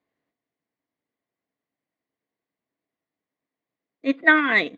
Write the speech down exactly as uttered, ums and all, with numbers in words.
นิดหน่อย